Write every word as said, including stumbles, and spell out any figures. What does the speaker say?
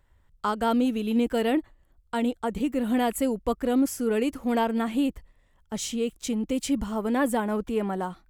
आगामी विलीनीकरण आणि अधिग्रहणाचे उपक्रम सुरळीत होणार नाहीत अशी एक चिंतेची भावना जाणवतेय मला.